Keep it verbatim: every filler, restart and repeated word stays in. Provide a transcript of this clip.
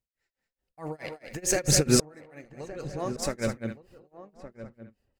All right, this episode is already running a little bit long. It's not going to